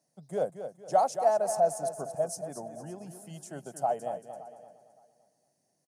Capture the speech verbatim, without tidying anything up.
Good. Josh Gattis has this propensity to really feature the tight end.